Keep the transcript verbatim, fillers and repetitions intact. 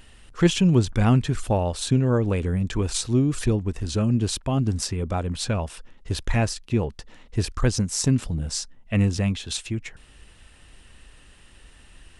Christian was bound to fall sooner or later into a slough filled with his own despondency about himself, his past guilt, his present sinfulness, and his anxious future.